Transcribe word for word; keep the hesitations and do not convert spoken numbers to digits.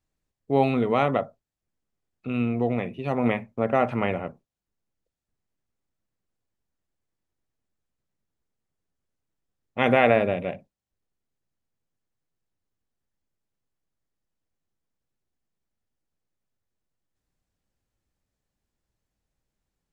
วงหรือว่าแบบอืมวงไหนที่ชอบบ้างไหมแล้วก็ทำไมเหรอครับอ่าได้ได้ได้ได้